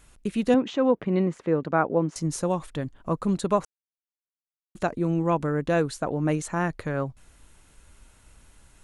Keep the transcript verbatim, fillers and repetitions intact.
If you don't show up in Innisfield about once in so often, I'll come to boss that young robber a dose that will make his hair curl.